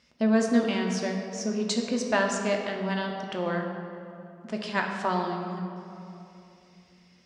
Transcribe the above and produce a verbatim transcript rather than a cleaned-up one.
There was no answer, so he took his basket and went out the door, the cat following him.